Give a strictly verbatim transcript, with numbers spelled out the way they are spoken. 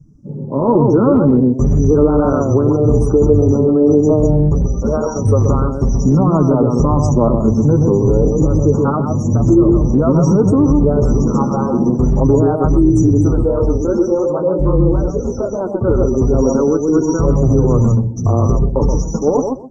Oh, Germany. You get a lot of women screaming your name or anything? What happens sometimes? You know I got a soft spot for Schnitzel, right? You have a Schnitzel? Yes. On behalf of the to the family, my name is Roman. Let's just cut that to the which which family do you want? Uh, four?